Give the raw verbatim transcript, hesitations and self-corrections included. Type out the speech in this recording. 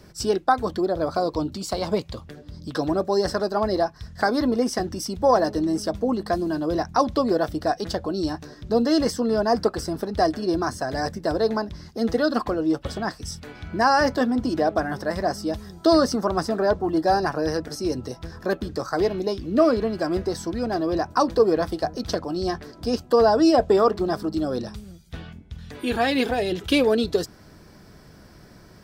si el Paco estuviera rebajado con tiza y asbesto. Y como no podía ser de otra manera, Javier Milei se anticipó a la tendencia publicando una novela autobiográfica hecha con I A, donde él es un león alto que se enfrenta al tigre Massa, la gatita Bregman, entre otros coloridos personajes. Nada de esto es mentira, para nuestra desgracia, todo es información real publicada en las redes del presidente. Repito, Javier Milei no irónicamente subió una novela autobiográfica hecha con I A que es todavía peor que una frutinovela. Israel, Israel, qué bonito es.